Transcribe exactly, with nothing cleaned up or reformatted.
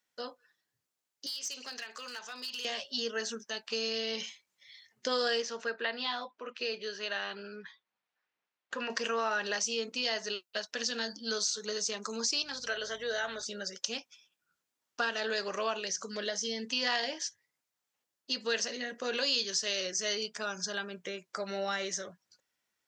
y se encuentran con una familia y resulta que todo eso fue planeado porque ellos eran como que robaban las identidades de las personas, los les decían como sí, nosotros los ayudamos y no sé qué, para luego robarles como las identidades y poder salir al pueblo y ellos se, se dedicaban solamente como a eso.